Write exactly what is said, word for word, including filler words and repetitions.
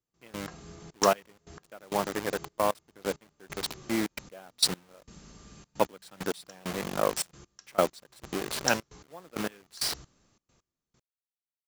in writing that I wanted to get across, because I think there are just huge gaps in the public's understanding of child sex abuse. And one of them is